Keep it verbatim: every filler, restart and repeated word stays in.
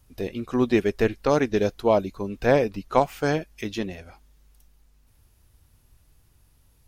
includeva i territori delle attuali contee di Coffee e Geneva.